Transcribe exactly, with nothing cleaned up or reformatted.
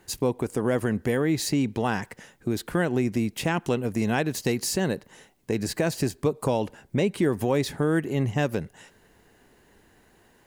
spoke with the Reverend Barry C. Black, who is currently the chaplain of the United States Senate. They discussed his book called Make Your Voice Heard in Heaven.